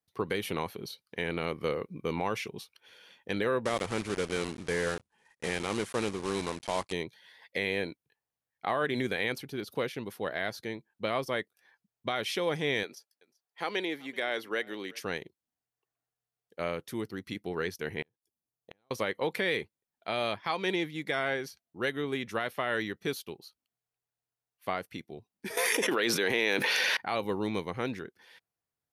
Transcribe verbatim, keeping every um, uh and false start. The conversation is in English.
probation office and uh, the the marshals, and there were about a hundred of them there. And I'm in front of the room, I'm talking, and I already knew the answer to this question before asking, but I was like, by a show of hands, how many of you guys regularly train? Uh, two or three people raised their hand. And I was like, okay, uh, how many of you guys regularly dry fire your pistols? Five people raised their hand out of a room of a hundred.